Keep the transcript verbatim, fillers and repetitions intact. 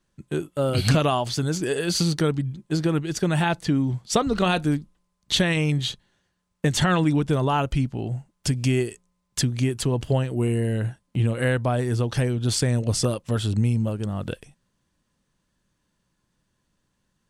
uh, cutoffs, and this this is going to be it's going to it's going to have to something's going to have to change internally within a lot of people to get to get to a point where, you know, everybody is okay with just saying what's up versus me mugging all day.